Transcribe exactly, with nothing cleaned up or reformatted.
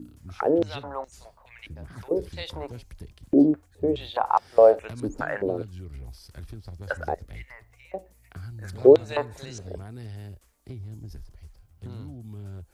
Ansammlung von Kommunikationstechnik und psychische Abläufe zu verändern. Das I N L P ist grundsätzlich